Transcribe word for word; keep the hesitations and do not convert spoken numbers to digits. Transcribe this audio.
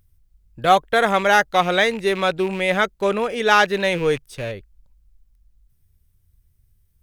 Doctor हमरा कहलनि जे मधुमेहक कोनो इलाज नहि होयत छैक।